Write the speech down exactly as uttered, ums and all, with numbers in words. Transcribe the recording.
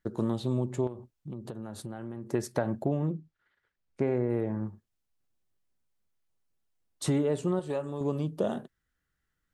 se conoce mucho internacionalmente es Cancún, que sí, es una ciudad muy bonita.